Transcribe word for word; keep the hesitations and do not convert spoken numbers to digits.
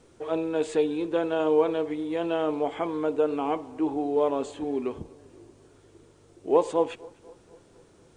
وأن سيدنا ونبينا محمدًا عبده ورسوله وصفيه